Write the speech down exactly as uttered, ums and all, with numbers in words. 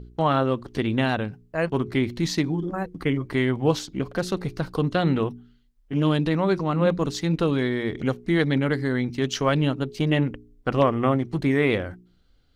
a adoctrinar, porque estoy segura que lo que vos, los casos que estás contando, el noventa y nueve coma nueve por ciento de los pibes menores de veintiocho años no tienen, perdón, no, ni puta idea.